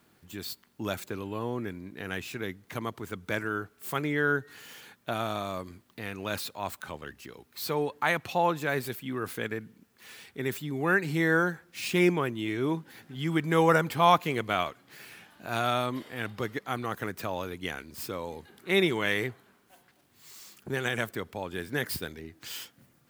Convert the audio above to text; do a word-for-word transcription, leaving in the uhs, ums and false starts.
just left it alone, and, and I should have come up with a better, funnier, um, and less off-color joke. So I apologize if you were offended. And if you weren't here, shame on you. You would know what I'm talking about. Um, and, but I'm not going to tell it again. So anyway, then I'd have to apologize next Sunday.